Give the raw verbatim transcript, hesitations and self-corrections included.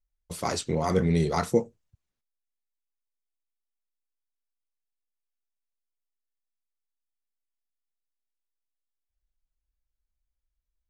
اسمه عامر منيب، عارفه؟